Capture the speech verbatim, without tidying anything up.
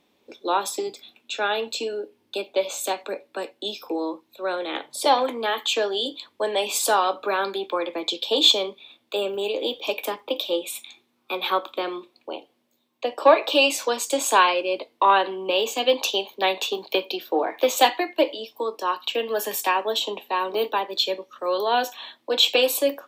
lawsuits trying to get this separate but equal thrown out. So naturally, when they saw Brown v. Board of Education, they immediately picked up the case and helped them win. The court case was decided on May seventeenth, nineteen fifty-four. The separate but equal doctrine was established and founded by the Jim Crow laws, which basically